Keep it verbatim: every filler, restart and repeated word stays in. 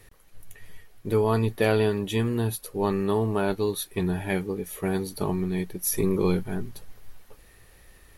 The one Italian gymnast won no medals in a heavily France-dominated single event.